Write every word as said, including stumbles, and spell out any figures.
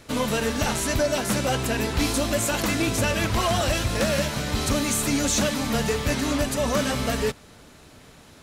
باور لحظه به لحظه بدتره، بی تو به سختی میگذره واحده، تو نیستی و شب اومده، بدون تو حالم بده.